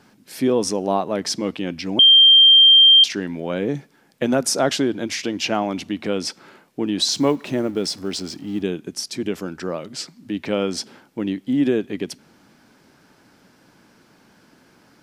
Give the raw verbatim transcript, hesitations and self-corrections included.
feels a lot like smoking a joint in an extreme way. And that's actually an interesting challenge because when you smoke cannabis versus eat it, it's two different drugs. Because when you eat it, it gets